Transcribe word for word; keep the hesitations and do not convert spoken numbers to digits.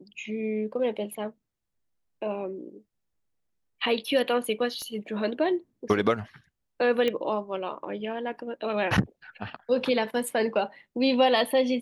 du, comment on appelle ça? Euh, Haikyuu, attends, c'est quoi? C'est du handball? Ou c'est- Volleyball? euh, volleyball. Oh, voilà. Oh, ya, la... gra- oh, voilà. Ok, la fausse fan, quoi. Oui, voilà, ça, j'ai